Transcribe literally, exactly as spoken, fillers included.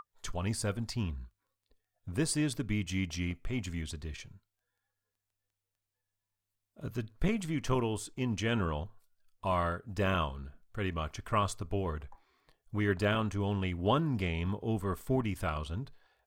twenty seventeen. This is the B G G Page Views edition. Uh, the page view totals in general are down pretty much across the board. We are down to only one game over forty thousand,